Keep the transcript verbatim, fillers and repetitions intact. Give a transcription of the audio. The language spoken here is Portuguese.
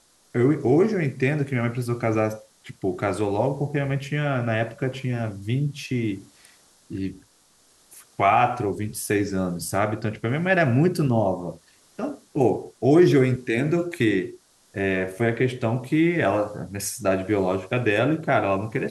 Eu, hoje eu entendo que minha mãe precisou casar, tipo, casou logo porque minha mãe tinha, na época, tinha vinte e quatro ou vinte e seis anos, sabe? Então, tipo, a minha mãe era muito nova. Então, pô, hoje eu entendo que é, foi a questão que ela, a necessidade biológica dela, e, cara, ela não queria